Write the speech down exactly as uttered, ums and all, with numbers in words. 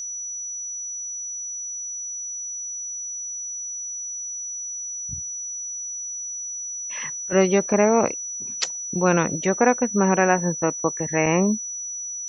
Pero yo creo, bueno, yo creo que es mejor el ascensor porque rehén.